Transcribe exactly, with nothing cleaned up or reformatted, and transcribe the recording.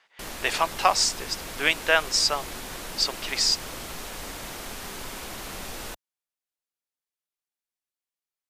Det är fantastiskt. Du är inte ensam som kristen.